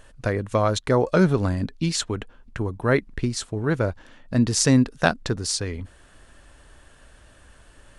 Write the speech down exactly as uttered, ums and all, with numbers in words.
They advised go overland eastward to a great peaceful river and descend that to the sea.